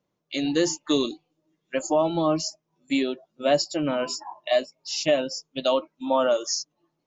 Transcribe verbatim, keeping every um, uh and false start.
In this school, reformers viewed Westerners as shells without morals.